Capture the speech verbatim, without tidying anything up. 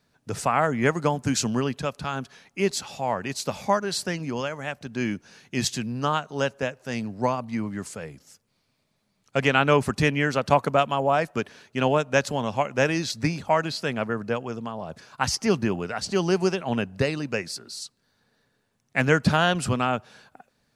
The fire, you ever gone through some really tough times? It's hard. It's the hardest thing you'll ever have to do is to not let that thing rob you of your faith. Again, I know for ten years I talk about my wife, but you know what? That's one of the hard, that is the hardest thing I've ever dealt with in my life. I still deal with it. I still live with it on a daily basis. And there are times when I,